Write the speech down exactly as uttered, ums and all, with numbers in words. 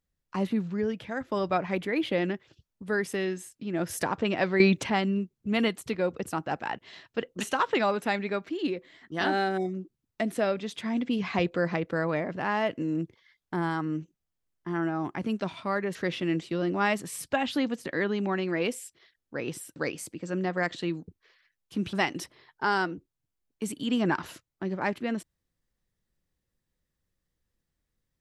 I have to be really careful about hydration versus, you know, stopping every ten minutes to go. It's not that bad, but stopping all the time to go pee. Yeah. Um, and so just trying to be hyper, hyper aware of that. And um, I don't know. I think the hardest friction and fueling wise, especially if it's an early morning race, race, race, because I'm never actually compete event, um, is eating enough. Like if I have to be on the